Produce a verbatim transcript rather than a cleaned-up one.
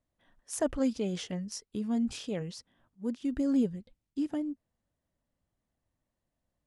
Supplications, even tears. Would you believe it? Even